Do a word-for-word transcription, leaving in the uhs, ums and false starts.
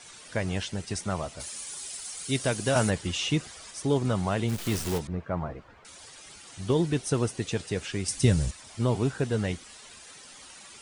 Конечно, тесновато. И тогда она пищит, словно маленький злобный комарик. Долбится в осточертевшие стены, но выхода найти